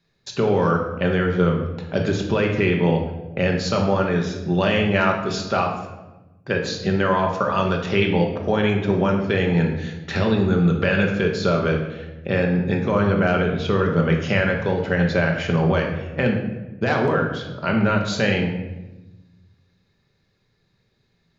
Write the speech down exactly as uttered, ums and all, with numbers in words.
store and there's a, a display table and someone is laying out the stuff that's in their offer on the table, pointing to one thing and telling them the benefits of it, and, and going about it in sort of a mechanical, transactional way. And that works. I'm not saying